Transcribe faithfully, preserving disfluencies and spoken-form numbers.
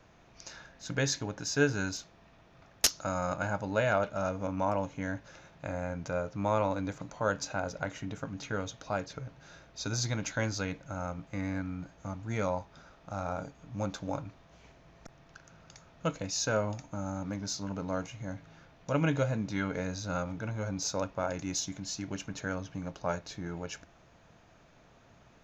So basically what this is is uh, I have a layout of a model here, and uh, the model in different parts has actually different materials applied to it. So this is going to translate um, in Unreal uh, one to one. Okay, so uh, make this a little bit larger here. What I'm going to go ahead and do is um, I'm going to go ahead and select by I D so you can see which material is being applied to which.